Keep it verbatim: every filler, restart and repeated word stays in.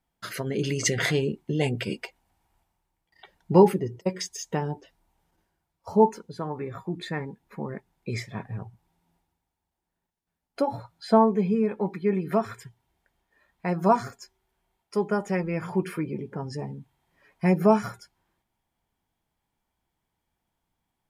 van Elise G. Lenkik. Boven de tekst staat: God zal weer goed zijn voor Israël. Toch zal de Heer op jullie wachten. Hij wacht totdat hij weer goed voor jullie kan zijn. Hij wacht